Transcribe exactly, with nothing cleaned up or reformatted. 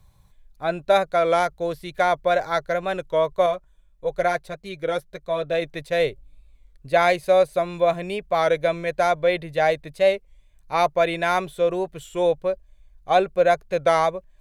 अन्तःकला कोशिका पर आक्रमण कऽ कऽ ओकरा क्षतिग्रस्त कऽ दैत छै, जाहिसँ संवहनी पारगम्यता बढ़ि जाइत छै आ परिणामस्वरूप शोफ, अल्प रक्तदाब